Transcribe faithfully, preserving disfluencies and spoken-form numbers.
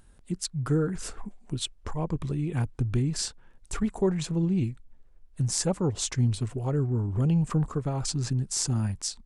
Its girth was probably at the base three quarters of a league, and several streams of water were running from crevasses in its sides.